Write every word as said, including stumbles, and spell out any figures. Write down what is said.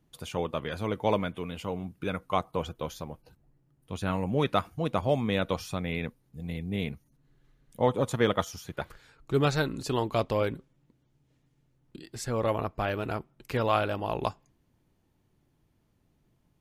sitä showta vielä. Se oli kolmen tunnin show, mun pitänyt katsoa se tossa, mutta tosiaan on ollut muita, muita hommia tossa, niin, niin, niin. Oot, oot sä vilkassut sitä? Kyllä mä sen silloin katoin seuraavana päivänä kelailemalla.